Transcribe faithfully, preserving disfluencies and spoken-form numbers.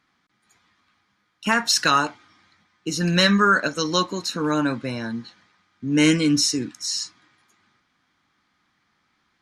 Tapscott is a member of the local Toronto band Men in Suits.